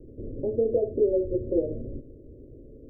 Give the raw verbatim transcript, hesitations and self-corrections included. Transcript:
I think I've seen it before.